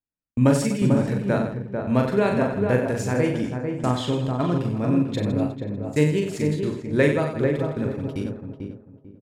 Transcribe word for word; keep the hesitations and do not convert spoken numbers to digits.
ꯃꯁꯤꯒꯤ ꯃꯊꯛꯇ, ꯃꯊꯨꯔꯥꯗ ꯗꯠꯇ ꯁꯥꯒꯩꯒꯤ ꯇꯥꯁꯣꯟ ꯑꯃꯒꯤ ꯃꯅꯨꯡ ꯆꯟꯕ ꯆꯦꯟꯌꯦꯛꯁꯤꯡꯁꯨ ꯂꯩꯕꯥꯛ ꯂꯧꯊꯣꯛꯇꯨꯅ ꯐꯪꯈꯤ꯫